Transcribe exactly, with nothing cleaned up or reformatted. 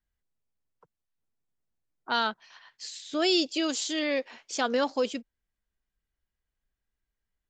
啊，所以就是小明回去